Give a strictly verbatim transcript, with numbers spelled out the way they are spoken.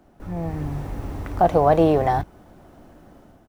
อืมก็ถือว่าดีอยู่นะ